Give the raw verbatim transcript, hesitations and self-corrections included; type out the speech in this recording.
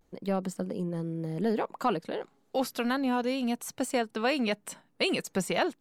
Jag beställde in en löjrom, Kalix-löjrom. Ostronen, ja, det är inget speciellt. Det var inget, inget speciellt.